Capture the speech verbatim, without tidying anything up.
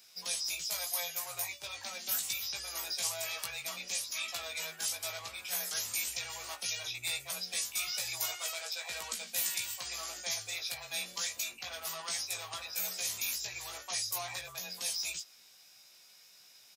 Swifty, son of where the one he feeling kinda thirsty, sipping on this L A, really got me tipsy, trying to get a grip and not a boogie, trying to grip me, hit her with my finger, now she getting kinda sticky, said he wanna play, but I should hit her with the fifty, fucking on the fan bitch, and her name Britney, counted on my racks, hit her honeys in the fifty, said he wanna fight, so I hit him in his lip seat.